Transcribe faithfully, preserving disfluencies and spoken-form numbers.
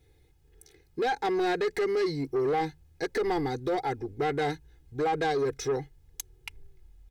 Ne ame aɖeke meyi o la, ekema madɔ aɖugba ɖa bla ɖa ɣetrɔ.